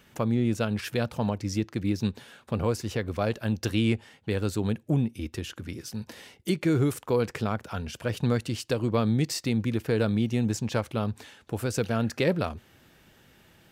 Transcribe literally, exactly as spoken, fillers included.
Familie seien schwer traumatisiert gewesen von häuslicher Gewalt. Ein Dreh wäre somit unethisch gewesen. Icke Hüftgold klagt an. Sprechen möchte ich darüber mit dem Bielefelder Medienwissenschaftler Professor Bernd Gäbler.